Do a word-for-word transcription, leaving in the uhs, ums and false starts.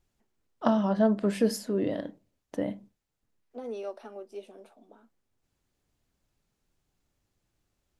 啊，好像不是溯源，对。那你有看过《寄生虫》吗？